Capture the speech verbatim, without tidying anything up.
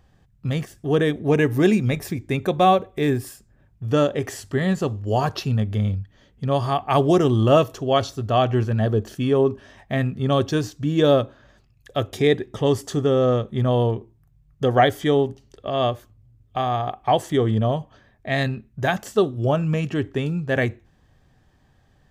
makes what it what it really makes me think about is the experience of watching a game. You know, how I would have loved to watch the Dodgers in Ebbets Field and, you know, just be a a kid close to the, you know, the right field uh uh outfield, you know. And that's the one major thing that I